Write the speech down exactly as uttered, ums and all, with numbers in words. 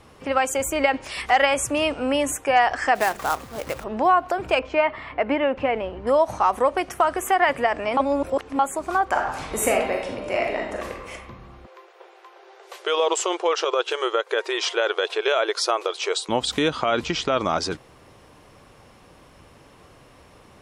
Vasitəsilə rəsmi Minsk xəbərdar edib. Bu addım təkcə bir ölkənin yox, Avropa İttifaqı sərhədlərinin qanunluğuna da zərbə kimi dəyərləndirilib. Belarusun Polşadakı müvəqqəti işlər vəkili Aleksandr Chesnovski, Xarici İşlər Naziri